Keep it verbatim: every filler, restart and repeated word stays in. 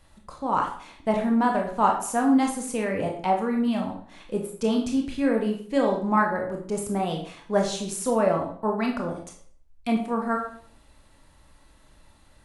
cloth that her mother thought so necessary at every meal. Its dainty purity filled Margaret with dismay, lest she soil or wrinkle it. And for her